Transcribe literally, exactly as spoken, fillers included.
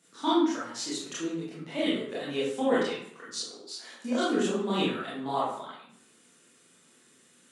Contrast is between the competitive and the authoritative principles. The others are minor and modifying.